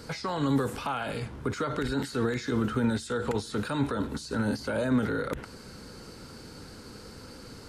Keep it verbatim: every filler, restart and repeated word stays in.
The rational number pi, which represents the ratio between a circle's circumference and its diameter,